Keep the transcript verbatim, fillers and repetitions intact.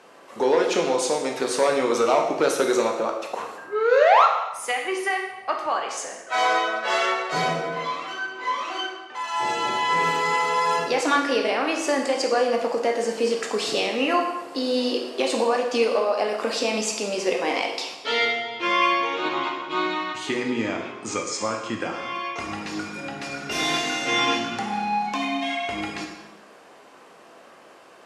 Govorit ćemo o svom interesovanju za nauku, pre svega za matematiku. Sedni se, otvori se. Ja sam Anka Jevremović, sam treće godine Fakulteta za fizičku hemiju i ja ću govoriti o elektrohemijskim izvorima energije. Hemija za svaki dan.